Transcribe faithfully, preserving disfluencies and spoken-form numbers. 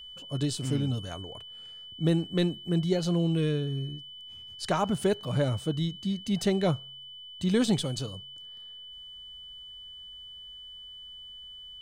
Og det er selvfølgelig mm. noget værre lort. Men, men, men de er altså nogle øh, skarpe fætre her, fordi de, de tænker, de er løsningsorienterede.